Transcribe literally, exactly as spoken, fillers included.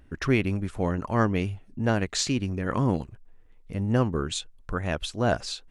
retreating before an army not exceeding their own, in numbers perhaps less.